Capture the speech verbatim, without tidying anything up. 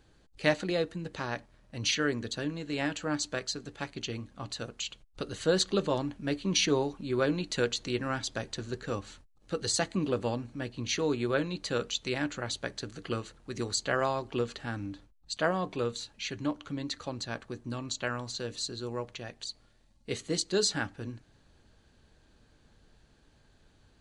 Carefully open the pack, ensuring that only the outer aspects of the packaging are touched. Put the first glove on, making sure you only touch the inner aspect of the cuff. Put the second glove on, making sure you only touch the outer aspect of the glove with your sterile gloved hand. Sterile gloves should not come into contact with non-sterile surfaces or objects. If this does happen,